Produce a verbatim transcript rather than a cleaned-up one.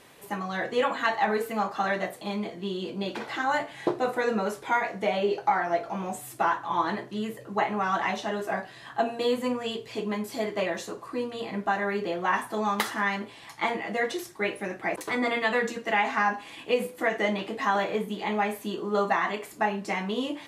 similar. They don't have every single color that's in the Naked palette, but for the most part they are like almost spot on. These Wet n Wild eyeshadows are amazingly pigmented. They are so creamy and buttery. They last a long time and they're just great for the price. And then another dupe that I have is for the Naked palette is the N Y C Lovatics by Demi.